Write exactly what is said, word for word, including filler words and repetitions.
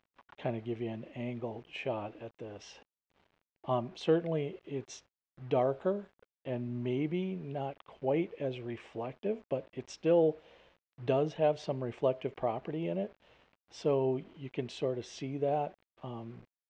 kind of give you an angled shot at this. Um, certainly it's darker and maybe not quite as reflective, but it still does have some reflective property in it. So you can sort of see that. Um,